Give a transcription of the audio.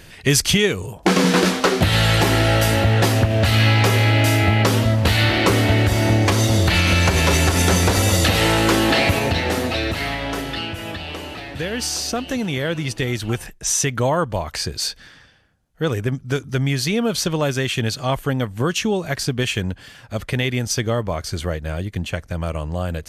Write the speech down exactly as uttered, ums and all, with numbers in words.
is Q. There's something in the air these days with cigar boxes. Really, the, the, the Museum of Civilization is offering a virtual exhibition of Canadian cigar boxes right now. You can check them out online at